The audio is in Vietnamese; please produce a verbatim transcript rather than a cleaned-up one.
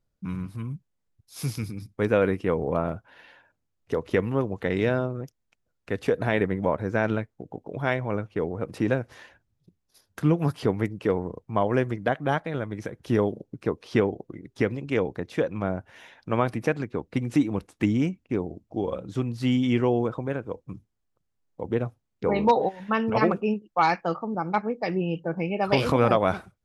Ừm. Bây giờ thì kiểu à, kiểu kiếm được một cái à, cái chuyện hay để mình bỏ thời gian là cũng, cũng cũng hay, hoặc là kiểu thậm chí là cái lúc mà kiểu mình kiểu máu lên mình đác đác ấy là mình sẽ kiểu kiểu kiểu kiếm những kiểu cái chuyện mà nó mang tính chất là kiểu kinh dị một tí ấy, kiểu của Junji Ito ấy, không biết là cậu cậu biết không, Mấy kiểu bộ nó manga mà cũng kinh dị quá tớ không dám đọc ấy, tại vì tớ thấy người ta không vẽ rất không dám là đọc sợ. à.